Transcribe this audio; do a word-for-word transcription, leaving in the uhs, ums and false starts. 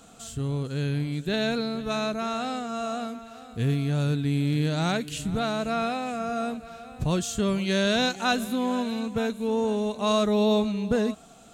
شو ای دل برم ای علی اکبرم، پاشو از اون بگو آروم بگو.